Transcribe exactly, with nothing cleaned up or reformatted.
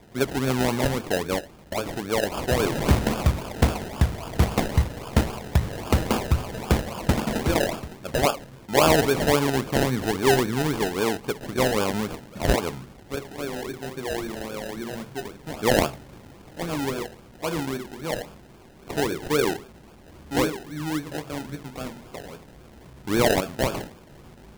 looking in my monitor, though, I see your soil. Well, det var ju kommit på jag ju så väl typ jag är med honom. Det var ju inte så jag jag jag jag ja. Och nu är jag vill ja. Oj, oj. Oj, ju är också en liten fan. Ja, bara.